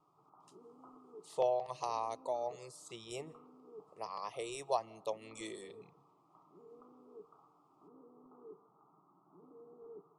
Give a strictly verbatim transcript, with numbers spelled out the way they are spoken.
放下鋼線拿起運動員